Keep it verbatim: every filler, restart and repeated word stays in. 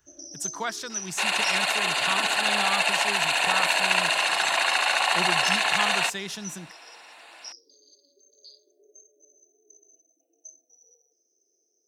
It's a question that we seek to answer in counseling offices and classrooms, over deep conversations and